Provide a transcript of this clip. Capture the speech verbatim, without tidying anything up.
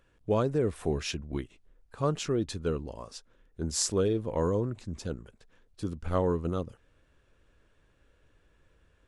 Why therefore should we, contrary to their laws, enslave our own contentment to the power of another?